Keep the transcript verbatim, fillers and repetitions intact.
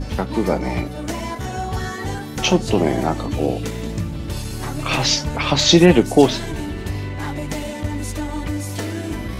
役がね、ちょっとね、なんかこう、走、走れるコース、